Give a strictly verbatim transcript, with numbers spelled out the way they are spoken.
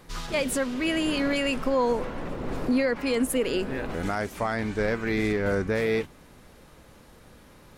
Yeah, it's a really, really cool European city. Yeah. And I find every uh, day